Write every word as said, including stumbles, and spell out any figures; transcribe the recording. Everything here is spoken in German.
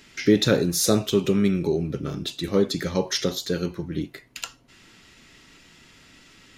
Später in Santo Domingo umbenannt, die heutige Hauptstadt der Republik.